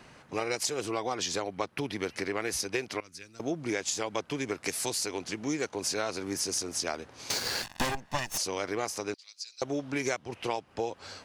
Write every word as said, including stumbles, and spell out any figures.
Una relazione sulla quale ci siamo battuti perché rimanesse dentro l'azienda pubblica e ci siamo battuti perché fosse contribuita e considerata servizio essenziale. Per un pezzo è rimasta dentro l'azienda pubblica, purtroppo